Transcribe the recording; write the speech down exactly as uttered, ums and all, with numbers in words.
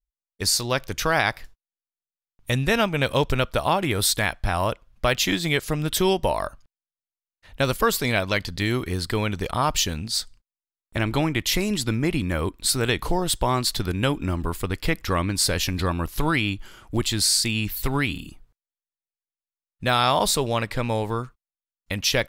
is select the track, and then I'm going to open up the audio snap palette by choosing it from the toolbar. Now the first thing I'd like to do is go into the options, and I'm going to change the MIDI note so that it corresponds to the note number for the kick drum in Session Drummer three, which is C three. Now I also want to come over and check